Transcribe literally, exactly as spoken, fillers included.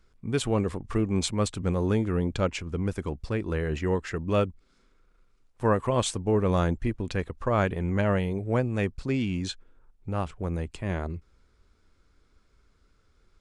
This wonderful prudence must have been a lingering touch of the mythical platelayer's Yorkshire blood, for across the borderline people take a pride in marrying when they please, not when they can.